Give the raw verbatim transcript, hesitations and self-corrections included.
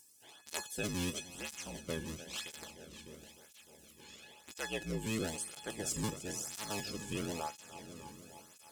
Chcę mieć większą pewność. Tak jak mówiłem, strategia Smith jest już od wielu lat.